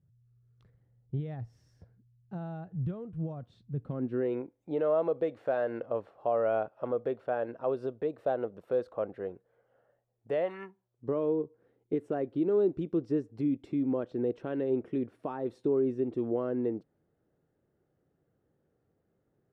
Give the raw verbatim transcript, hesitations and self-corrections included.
Yes. Uh, don't watch The Conjuring. You know, I'm a big fan of horror. I'm a big fan. I was a big fan of the first Conjuring. Then, bro, it's like, you know, when people just do too much and they're trying to include five stories into one and